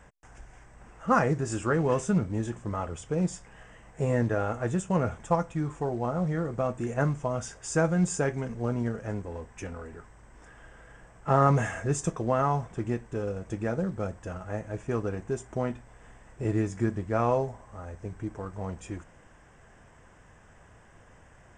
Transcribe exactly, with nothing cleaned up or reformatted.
Hi, this is Ray Wilson of Music from Outer Space, and uh, I just want to talk to you for a while here about the M F O S seven segment linear envelope generator. Um, this took a while to get uh, together, but uh, I, I feel that at this point it is good to go. I think people are going to